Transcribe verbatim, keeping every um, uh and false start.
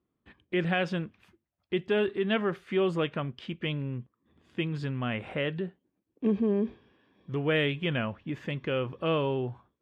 it hasn't, it does, it never feels like I'm keeping things in my head. Mm-hmm. The way, you know, you think of, oh,